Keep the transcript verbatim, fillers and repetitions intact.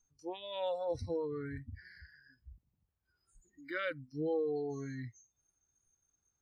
boy. Good boy.